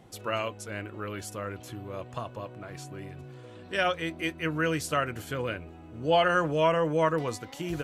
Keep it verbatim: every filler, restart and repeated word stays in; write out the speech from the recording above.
sprouts, and it really started to uh, pop up nicely. And you know, it, it, it really started to fill in. Water, water, water was the key.